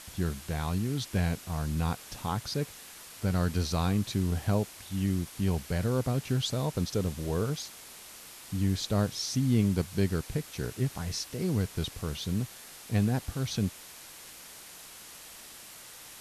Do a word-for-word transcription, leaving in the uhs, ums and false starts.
your values that are not toxic, that are designed to help you feel better about yourself instead of worse, you start seeing the bigger picture. If I stay with this person and that person